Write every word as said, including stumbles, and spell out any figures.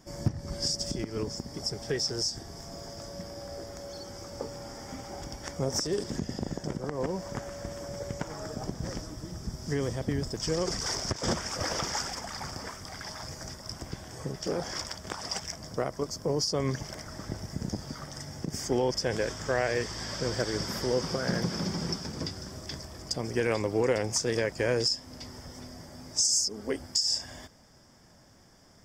Just a few little bits and pieces. That's it. Overall, really happy with the job. And the wrap looks awesome. The floor turned out great. Really happy with the floor plan. Time to get it on the water and see how it goes. Sweet.